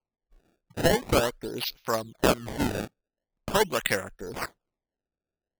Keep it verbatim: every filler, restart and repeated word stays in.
All characters from M V, Cobra characters.